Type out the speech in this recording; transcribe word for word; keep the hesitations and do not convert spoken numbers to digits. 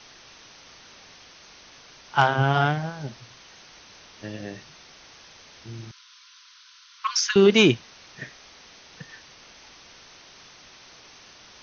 อา เออ อืม ต้องซื้อดิ